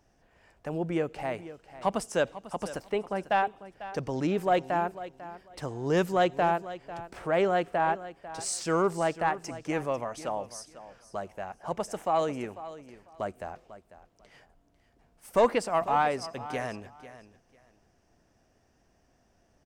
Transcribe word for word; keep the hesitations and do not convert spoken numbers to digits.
then we'll be okay. We'll be okay. Help us to help us, help us to, to think help like, us to that, think like that, to believe like that, like that, to live like that, like that, to pray like that, pray like that, to serve like serve that, to like give that, of ourselves like that. Help us to follow you like that. Focus our eyes again